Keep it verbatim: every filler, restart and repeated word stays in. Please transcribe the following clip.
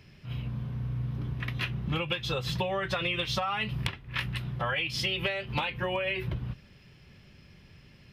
Little bits of storage on either side. Our A C vent, microwave.